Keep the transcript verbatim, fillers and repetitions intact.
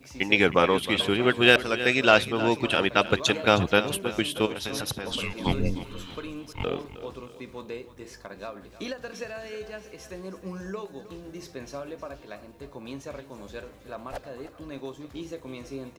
नहीं कर पा रहा हूँ उसकी स्टोरी, बट मुझे ऐसा लगता है कि लास्ट में वो कुछ अमिताभ बच्चन का होता है ना, उसमें कुछ तो suspense. otro tipo de descargable. Y la tercera de ellas es tener un logo indispensable para que la gente comience a reconocer la marca de tu negocio y se comience a identificar